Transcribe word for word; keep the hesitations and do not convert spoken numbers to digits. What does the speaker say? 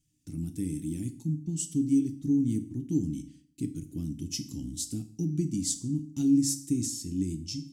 Tra materia è composto di elettroni e protoni che, per quanto ci consta, obbediscono alle stesse leggi